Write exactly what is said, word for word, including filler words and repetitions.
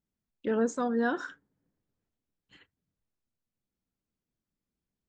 Tu ressens bien?